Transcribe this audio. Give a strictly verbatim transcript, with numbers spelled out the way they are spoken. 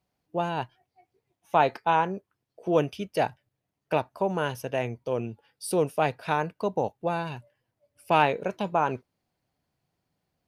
ว่าฝ่ายค้านควรที่จะกลับเข้ามาแสดงตน ส่วนฝ่ายค้านก็บอกว่าฝ่ายรัฐบาล